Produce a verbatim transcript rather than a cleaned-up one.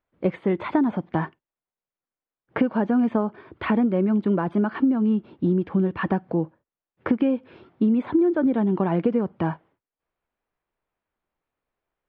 X를 찾아 나섰다. 그 과정에서 다른 네 명 중 마지막 한 명이 이미 돈을 받았고 그게 이미 삼 년 전이라는 걸 알게 되었다.